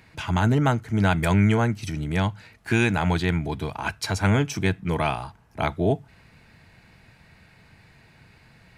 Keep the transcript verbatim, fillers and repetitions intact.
밤하늘만큼이나 명료한 기준이며 그 나머지엔 모두 아차상을 주겠노라 라고